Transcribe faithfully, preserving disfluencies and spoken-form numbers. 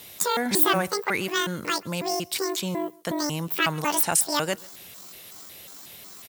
So I think we're even maybe changing the name from Lotus House Yoga